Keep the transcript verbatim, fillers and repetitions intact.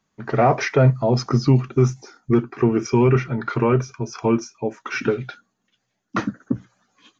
Grabstein ausgesucht ist, wird provisorisch ein Kreuz aus Holz aufgestellt.